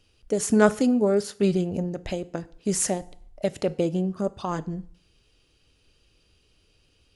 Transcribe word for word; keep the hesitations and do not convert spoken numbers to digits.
"There's nothing worth reading in the paper," he said, after begging her pardon.